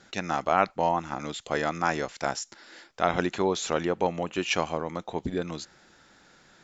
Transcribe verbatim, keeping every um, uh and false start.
که نبرد با آن هنوز پایان نیافته است، در حالی که استرالیا با موج چهارم کووید نوزده